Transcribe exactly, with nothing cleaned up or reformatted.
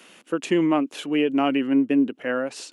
For two months, we had not even been to Paris.